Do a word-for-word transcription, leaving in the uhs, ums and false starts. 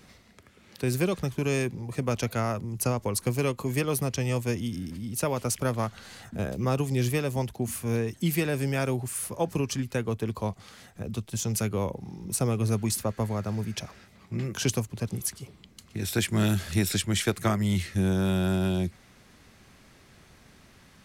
To jest wyrok, na który chyba czeka cała Polska. Wyrok wieloznaczeniowy i, i cała ta sprawa ma również wiele wątków i wiele wymiarów, oprócz litego tylko dotyczącego samego zabójstwa Pawła Adamowicza. Krzysztof Buternicki. Jesteśmy, jesteśmy świadkami e,